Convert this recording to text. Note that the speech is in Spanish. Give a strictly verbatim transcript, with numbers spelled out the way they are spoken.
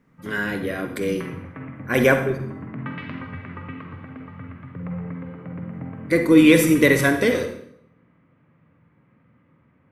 Ah, ya, ok. Ah, ya, pues. ¿Qué co- y es interesante?